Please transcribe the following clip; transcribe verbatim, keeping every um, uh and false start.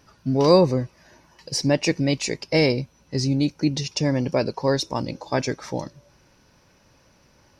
Moreover, a symmetric matrix "A" is uniquely determined by the corresponding quadratic form.